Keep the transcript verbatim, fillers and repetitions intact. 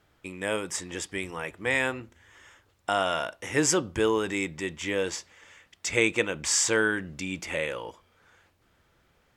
notes and just being like, man, uh, his ability to just take an absurd detail